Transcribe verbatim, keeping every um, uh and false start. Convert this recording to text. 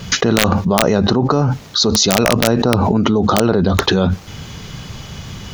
Schriftsteller war er Drucker, Sozialarbeiter und Lokalredakteur.